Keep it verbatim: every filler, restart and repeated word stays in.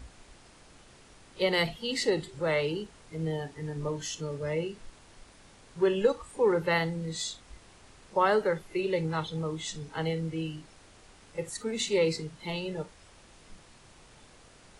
in a heated way, in a, an emotional way, will look for revenge while they're feeling that emotion and in the excruciating pain of